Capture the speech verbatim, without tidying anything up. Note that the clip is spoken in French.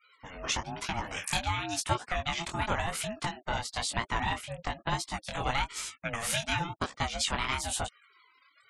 J'ai une très longue. C'est une histoire que j'ai trouvée dans le Huffington Post ce matin. Le Huffington Post qui nous relaie une vidéo partagée sur les réseaux sociaux.